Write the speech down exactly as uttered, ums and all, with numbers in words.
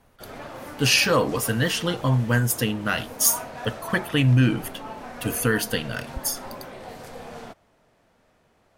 The show was initially on Wednesday nights, but quickly moved to Thursday nights.